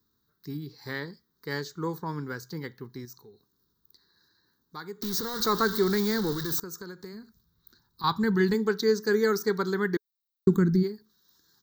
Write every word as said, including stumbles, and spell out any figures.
दी है cash flow from investing activities को। बाकी तीसरा और चौथा क्यों नहीं है वो भी डिस्कस कर लेते हैं। आपने बिल्डिंग परचेज करी है और उसके बदले में डिविडेंड कर दिए,